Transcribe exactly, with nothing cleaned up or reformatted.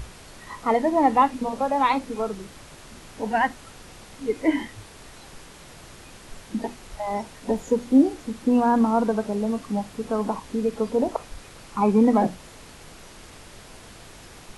على فكرة انا بعمل الموضوع ده معاكي برضو، وبعت كتير. آه، بس شفتيني شفتيني وانا النهارده بكلمك ومبسوطة وبحكي لك وكده. عايزين نبقى